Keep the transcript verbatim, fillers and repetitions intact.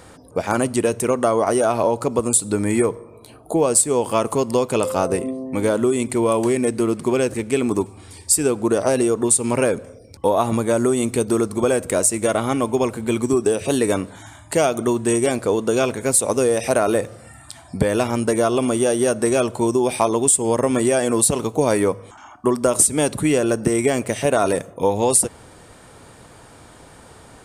waxaana jira tiro dhaawacyo ah oo ka badan sodomeeyo kuwaasi oo qaarkood loo kala qaaday magaalooyinka waaweyn ee dowlad goboleedka Galmudug sida Guriceel iyo Dhuusamareeb oo ah magaalooyinka dowlad goboleedkaasi gaar ahaan gobolka Galgaduud ee xilligan ka agdhow deegaanka oo dagaalka ka socdo ee Xeraale beelahan dagaalamaya ayaa dagaalkoodu waxa lagu soo waramayaa inuu salka ku hayo dhul daaqsimeed ku yaala deegaanka Xeraale oo hoos